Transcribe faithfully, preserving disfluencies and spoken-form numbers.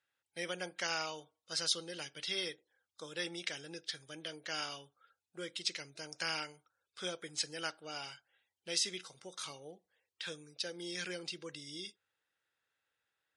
ในวันดังกล่าวประชาชนในหลายประเทศก็ได้มีการระลึกถึงวันดังกล่าวด้วยกิจกรรมต่างๆเพื่อเป็นสัญลักษณ์ว่าในชีวิตของพวกเขาถึงจะมีเรื่องที่บ่ดี